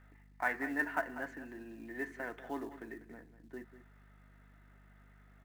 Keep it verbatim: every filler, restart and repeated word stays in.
عايزين نلحق الناس اللي اللي لسه يدخلوا في الإدمان. ضيف